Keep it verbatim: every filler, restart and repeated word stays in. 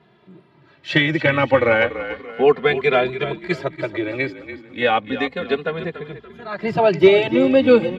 शहीद कहना पड़ रहा है। वोट बैंक की राजनीति में किस हद तक गिरेंगे ये आप भी देखें और जनता भी देखेगी। आखिरी सवाल, जेएनयू में जो